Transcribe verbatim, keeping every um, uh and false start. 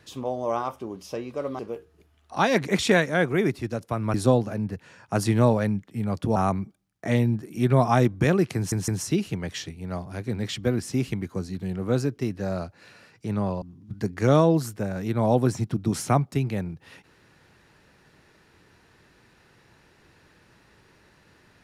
smaller afterwards. So you've got to make it. I actually I agree with you that Van Marwijk is old, and as you know, and you know, to um, and you know, I barely can, can see him actually. You know, I can actually barely see him because you know, university, the, you know, the girls, the you know, always need to do something and.